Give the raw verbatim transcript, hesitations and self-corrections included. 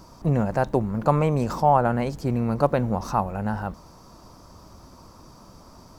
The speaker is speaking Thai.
เหนือตาตุ่มมันก็ไม่มีข้อแล้วนะอีกทีนึงมันก็เป็นหัวเข่าแล้วนะครับ